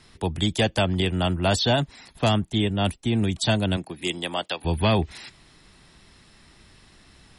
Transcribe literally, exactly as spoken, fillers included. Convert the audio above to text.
Repoblika tamin'ny herinandro lasa fa amin'ity herinandro ity no hitsangana ny governemanta vaovao.